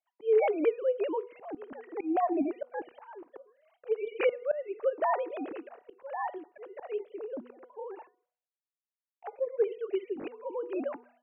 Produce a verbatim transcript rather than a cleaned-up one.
ricordare di stare insieme ora. È per questo che sentivo comodino